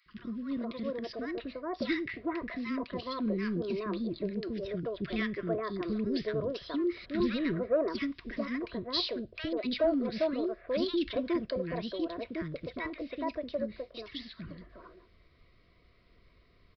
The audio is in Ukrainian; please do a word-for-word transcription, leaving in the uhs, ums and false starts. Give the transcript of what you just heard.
Обговорювати, розташувати, як показати всім нам і чужим, литовцям, полякам, білорусам, іншим кузинам, як показати, що на цьому росли російська література, російські цитати, цитати через